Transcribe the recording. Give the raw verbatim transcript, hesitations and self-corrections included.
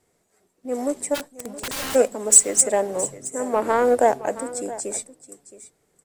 Nimucyo tugirane amasezerano n'amahanga adukikije